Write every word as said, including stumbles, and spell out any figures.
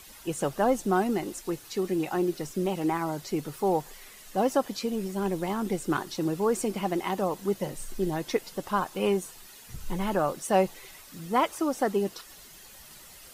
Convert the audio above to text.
yourself. Those moments with children you only just met an hour or two before, those opportunities aren't around as much, and we've always seemed to have an adult with us. You know, a trip to the park, there's an adult. So that's also the